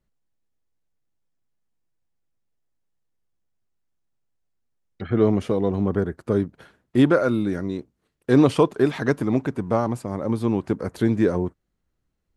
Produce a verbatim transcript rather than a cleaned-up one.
حلو أوي، ما شاء الله اللهم بارك. طيب ايه بقى ال... يعني ايه النشاط، ايه الحاجات اللي ممكن تتباع مثلا على امازون وتبقى ترندي او